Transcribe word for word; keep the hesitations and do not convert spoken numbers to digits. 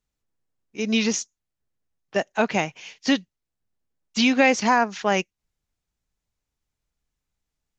And you just that okay. So do you guys have like